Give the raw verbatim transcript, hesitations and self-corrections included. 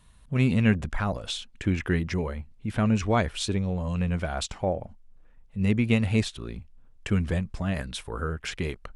When he entered the palace, to his great joy, he found his wife sitting alone in a vast hall, and they began hastily to invent plans for her escape.